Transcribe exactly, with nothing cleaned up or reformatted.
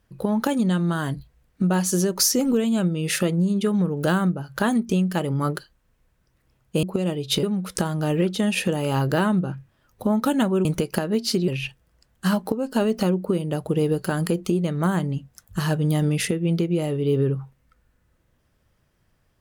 Kwonka nyine amaani mbaasize kusingura enyamaishwa nyingi omu rugamba kandi tinkarimwaga. Enkwerarikiire omu kutangarira eki enshura yagamba kwonka nabwe ente ekaaba ekirija ahakuba ekaba etarikwenda kureebeka nk'etiine maani aha binyamaishwa ebindi ebyaba birebireho.